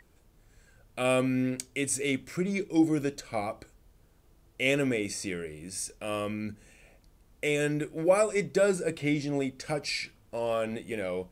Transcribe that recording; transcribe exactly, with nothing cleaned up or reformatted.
Um, it's a pretty over-the-top anime series, um, and while it does occasionally touch on, you know,